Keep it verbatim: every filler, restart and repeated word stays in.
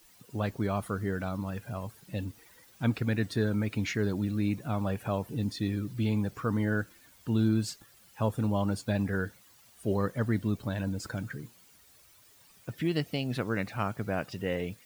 like we offer here at OnLife Health. And I'm committed to making sure that we lead OnLife Health into being the premier Blues health and wellness vendor for every Blue plan in this country. A few of the things that we're going to talk about today